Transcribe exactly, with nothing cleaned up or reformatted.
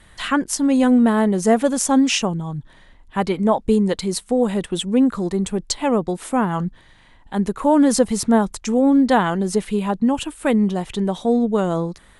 handsome a young man as ever the sun shone on, had it not been that his forehead was wrinkled into a terrible frown, and the corners of his mouth drawn down as if he had not a friend left in the whole world.